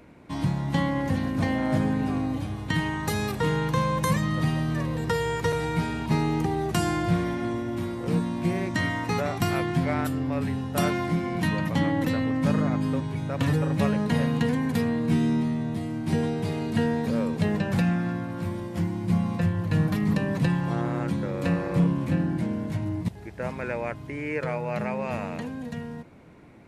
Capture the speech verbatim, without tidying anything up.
Oke, kita akan melintasi. Apakah kita putar atau kita putar baliknya? Melewati rawa-rawa.